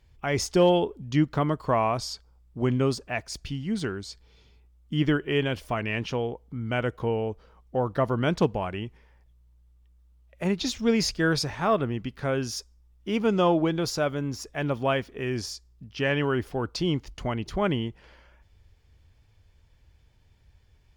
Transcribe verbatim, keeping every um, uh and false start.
I still do come across Windows X P users, either in a financial, medical, or governmental body. And it just really scares the hell out of me, because even though Windows seven's end of life is January fourteenth, twenty twenty,